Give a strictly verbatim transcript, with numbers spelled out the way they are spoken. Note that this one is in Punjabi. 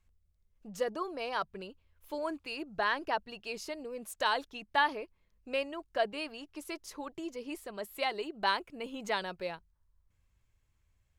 ਜਦੋਂ ਮੈਂ ਆਪਣੇ ਫੋਨ 'ਤੇ ਬੈਂਕ ਐਪਲੀਕੇਸ਼ਨ ਨੂੰ ਇੰਸਟਾਲ ਕੀਤਾ ਹੈ, ਮੈਨੂੰ ਕਦੇ ਵੀ ਕਿਸੇ ਛੋਟੀ ਜਿਹੀ ਸਮੱਸਿਆ ਲਈ ਬੈਂਕ ਨਹੀਂ ਜਾਣਾ ਪਿਆ।